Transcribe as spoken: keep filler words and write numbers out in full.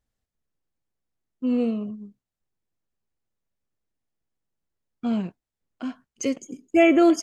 うん。はい。あ、じゃあ、ちっちゃい同士